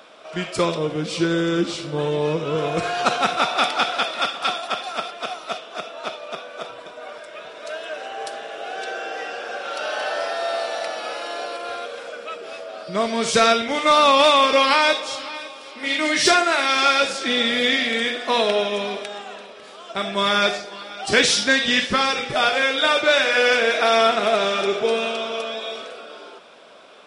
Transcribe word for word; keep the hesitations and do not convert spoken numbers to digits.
Bir tane به شش ماه نامسلمونا راحت می نوشن از این آب، اما از تشنگی پر پر لب ارباب.